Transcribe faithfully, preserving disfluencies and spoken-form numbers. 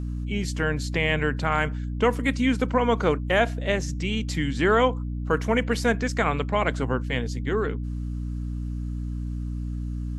Eastern Standard Time. Don't forget to use the promo code F S D twenty for a twenty percent discount on the products over at Fantasy Guru.